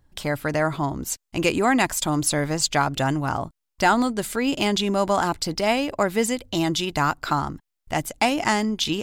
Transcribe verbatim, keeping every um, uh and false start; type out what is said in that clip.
care for their homes and get your next home service job done well. Download the free Angie mobile app today or visit Angie dot com. That's A N G